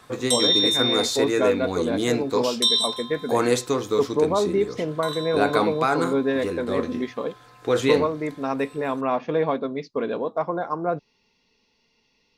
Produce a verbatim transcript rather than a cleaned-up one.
y utilizan una serie de movimientos con estos dos utensilios, la campana y el dorje. Pues bien,